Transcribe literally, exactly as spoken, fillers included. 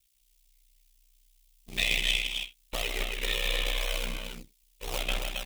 ماشي. طيب هو انا